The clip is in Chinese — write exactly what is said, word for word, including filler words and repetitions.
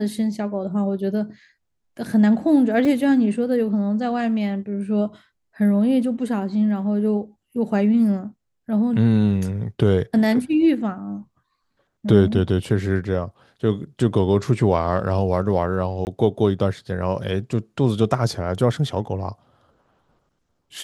生小狗的话，我觉得很难控制，而且就像你说的，有可能在外面，比如说很容易就不小心，然后就又怀孕了，然后嗯，对，很难去预防。嗯，对对对，确实是这样。就就狗狗出去玩儿，然后玩着玩着，然后过过一段时间，然后哎，就肚子就大起来，就要生小狗了。